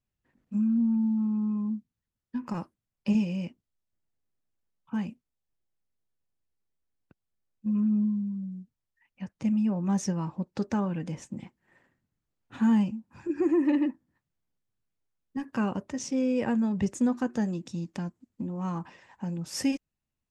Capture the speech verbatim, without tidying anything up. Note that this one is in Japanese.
うーん。なんかええええ。はい。うーん。やってみよう。まずはホットタオルですね。はい。なんか私、あの別の方に聞いたのは、あの水